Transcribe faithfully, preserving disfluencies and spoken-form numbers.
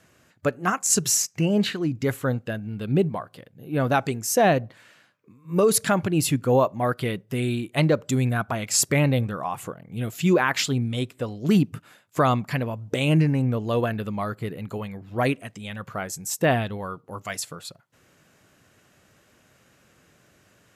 but not substantially different than the mid-market. You know, that being said, most companies who go up market, they end up doing that by expanding their offering. You know, few actually make the leap from kind of abandoning the low end of the market and going right at the enterprise instead, or or vice versa.